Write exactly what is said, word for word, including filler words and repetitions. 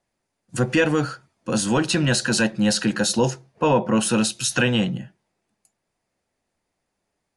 Во-первых, позвольте мне сказать несколько слов по вопросу распространения.